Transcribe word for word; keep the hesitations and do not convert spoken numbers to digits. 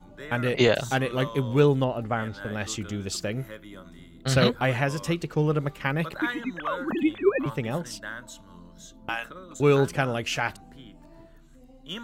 and it yeah. and it like it will not advance unless you do this thing. So mm-hmm. I hesitate to call it a mechanic because you don't really do anything else. And world kind of like shat.